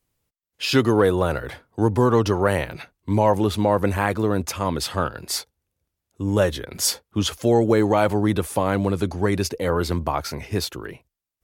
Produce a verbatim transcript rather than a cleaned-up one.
Sugar Ray Leonard, Roberto Duran, Marvelous Marvin Hagler, and Thomas Hearns. Legends, whose four-way rivalry defined one of the greatest eras in boxing history.